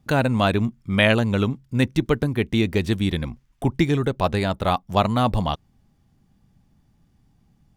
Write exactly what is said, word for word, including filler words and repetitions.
കാരന്മാരും മേളങ്ങളും നെറ്റിപ്പട്ടം കെട്ടിയ ഗജവീരനും കുട്ടികളുടെ പദയാത്ര വർണ്ണാഭമാ